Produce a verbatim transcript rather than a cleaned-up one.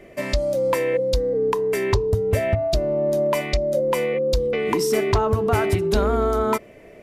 Isso é Pablo Batidão.